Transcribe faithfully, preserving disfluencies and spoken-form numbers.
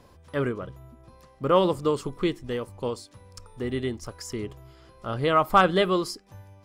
everybody. But all of those who quit, they of course, they didn't succeed. Uh, here are five levels